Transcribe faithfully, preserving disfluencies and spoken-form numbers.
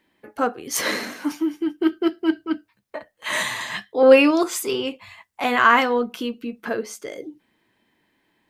Puppies. We will see, and I will keep you posted.